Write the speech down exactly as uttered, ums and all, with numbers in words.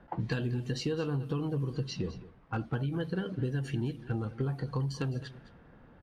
Delimitació de l'entorn de protecció. El perímetre ve definit en el pla que consta en l'exposició.